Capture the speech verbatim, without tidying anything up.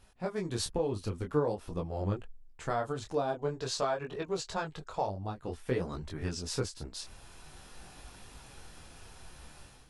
Having disposed of the girl for the moment, Travers Gladwin decided it was time to call Michael Phelan to his assistance.